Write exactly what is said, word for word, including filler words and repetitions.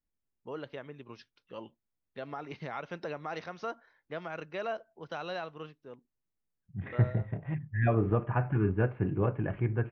بقول لك اعمل لي بروجكت يلا. جمع لي عارف انت، جمع لي خمسه، جمع الرجاله وتعالى لي على البروجكت يلا. ف لا بالظبط، حتى بالذات في الوقت الاخير ده